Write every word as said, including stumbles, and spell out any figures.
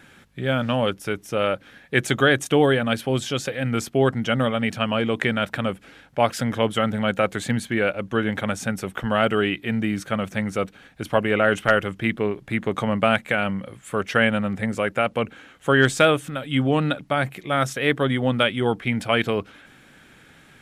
Yeah, no, it's it's uh, it's a great story, and I suppose just in the sport in general, anytime I look in at kind of boxing clubs or anything like that, there seems to be a, a brilliant kind of sense of camaraderie in these kind of things that is probably a large part of people people coming back um, for training and things like that. But for yourself, you won back last April, you won that European title.